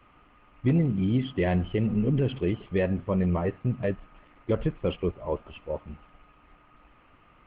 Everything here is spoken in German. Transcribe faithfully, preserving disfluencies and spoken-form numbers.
Binnen-I, Sternchen und Unterstrich werden von den meisten als Glottisverschluss ausgesprochen.